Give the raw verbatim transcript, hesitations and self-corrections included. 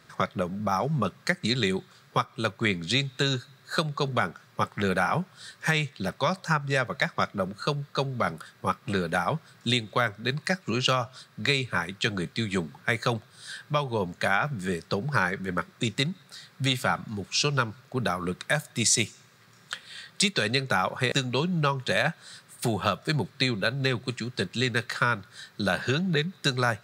hoạt động bảo mật các dữ liệu hoặc là quyền riêng tư không công bằng hoặc lừa đảo, hay là có tham gia vào các hoạt động không công bằng hoặc lừa đảo liên quan đến các rủi ro gây hại cho người tiêu dùng hay không, bao gồm cả về tổn hại về mặt uy tín, vi phạm một số năm của đạo luật F T C. Trí tuệ nhân tạo hay tương đối non trẻ, phù hợp với mục tiêu đã nêu của Chủ tịch Lina Khan là hướng đến tương lai